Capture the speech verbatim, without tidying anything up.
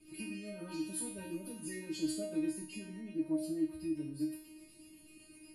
De toute façon, dans le moteur, vous allez chercher ça, de rester curieux et de continuer à écouter de la musique.